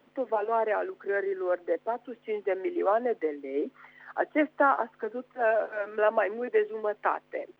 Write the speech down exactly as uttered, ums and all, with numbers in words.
valoarea lucrărilor de patruzeci și cinci de milioane de lei, acesta a scăzut la mai mult de jumătate.